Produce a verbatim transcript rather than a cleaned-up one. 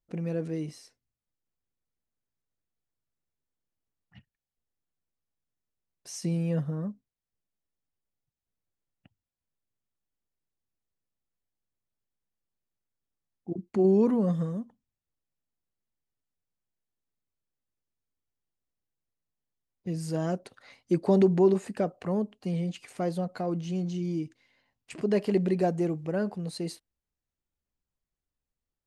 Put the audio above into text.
Primeira vez. Sim, aham. O puro, aham. Exato. E quando o bolo fica pronto, tem gente que faz uma caldinha de, tipo daquele brigadeiro branco, não sei se